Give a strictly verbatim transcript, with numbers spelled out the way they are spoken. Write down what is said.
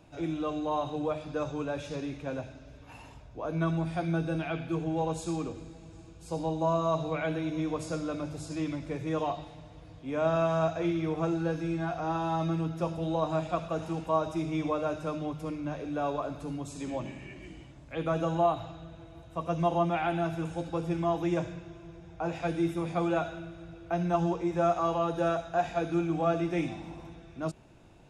إلا الله وحده لا شريك له، وأن محمدًا عبده ورسوله صلى الله عليه وسلم تسليمًا كثيرا. يا أيها الذين آمنوا اتقوا الله حق تقاته ولا تموتن إلا وأنتم مسلمون. عباد الله، فقد مر معنا في الخطبة الماضية الحديث حول أنه إذا أراد أحد الوالدين